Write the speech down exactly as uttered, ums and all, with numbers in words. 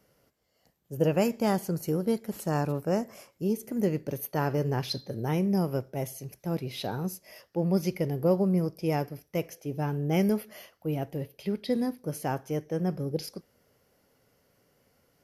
Здравейте, аз съм Силвия Кацарова и искам да ви представя нашата най-нова песен «Втори шанс» по музика на Гого Милтиядов, текст Иван Ненов, която е включена в класацията на българското